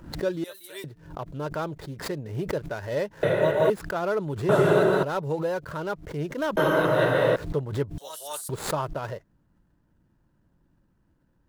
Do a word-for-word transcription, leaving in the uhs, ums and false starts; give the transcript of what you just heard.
आजकल ये फ्रिज अपना काम ठीक से नहीं करता है और इस कारण मुझे अपना खराब हो गया खाना फेंकना पड़ता है, तो मुझे बहुत गुस्सा आता है।